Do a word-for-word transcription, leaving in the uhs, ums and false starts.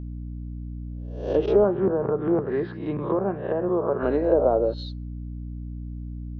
Això ajuda a reduir el risc d'incórrer en pèrdua permanent de dades.